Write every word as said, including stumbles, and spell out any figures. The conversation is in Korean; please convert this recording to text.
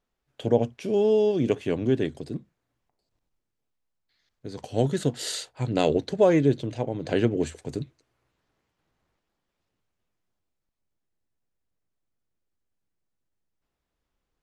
도로가 쭉 이렇게 연결돼 있거든. 그래서 거기서 아, 나 오토바이를 좀 타고 한번 달려보고 싶거든.